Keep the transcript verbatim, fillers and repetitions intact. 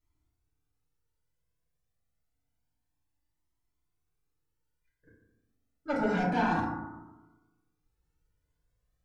个头还大。